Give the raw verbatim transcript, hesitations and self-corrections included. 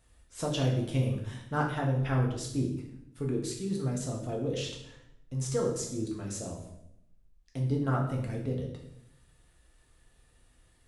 Such I became, not having power to speak, for to excuse myself I wished, and still excused myself, and did not think I did it.